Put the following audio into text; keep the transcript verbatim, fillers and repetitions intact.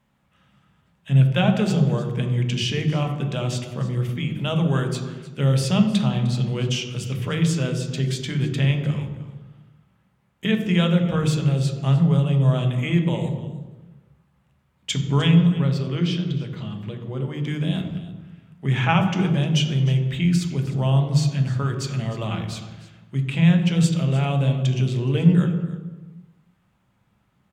And if that doesn't work, then you're to shake off the dust from your feet. In other words, there are some times in which, as the phrase says, it takes two to tango. If the other person is unwilling or unable to bring resolution to the conflict, what do we do then? We have to eventually make peace with wrongs and hurts in our lives. We can't just allow them to just linger